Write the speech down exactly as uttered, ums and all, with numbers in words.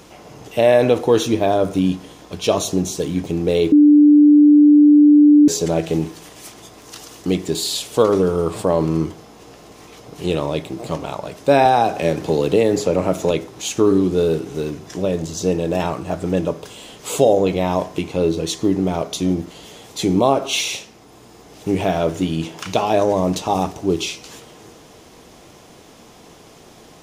And of course you have the adjustments that you can make. And I can make this further from, you know, I can come out like that and pull it in, so I don't have to like screw the, the lenses in and out and have them end up falling out because I screwed them out too too much. You have the dial on top, which